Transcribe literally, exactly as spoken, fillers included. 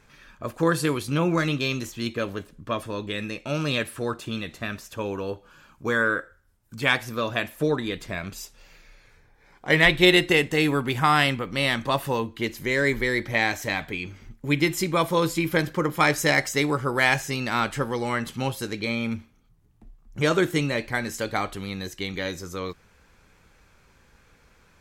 Of course, there was no running game to speak of with Buffalo again. They only had fourteen attempts total, where Jacksonville had forty attempts. And I get it that they were behind, but man, Buffalo gets very, very pass happy. We did see Buffalo's defense put up five sacks. They were harassing uh, Trevor Lawrence most of the game. The other thing that kind of stuck out to me in this game, guys, is those